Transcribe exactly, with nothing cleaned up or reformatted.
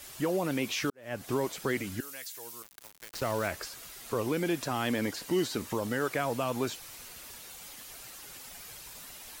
you'll want to make sure to add throat spray to your next order of ProFix R X. For a limited time and exclusive for America Out Loud listeners.